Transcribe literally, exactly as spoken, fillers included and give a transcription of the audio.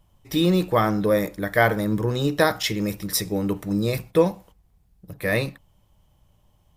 Quando è la carne è imbrunita ci rimetti il secondo pugnetto, ok?